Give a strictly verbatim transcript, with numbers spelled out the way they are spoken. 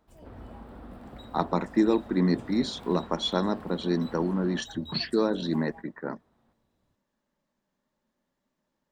A partir del primer pis, la façana presenta una distribució asimètrica.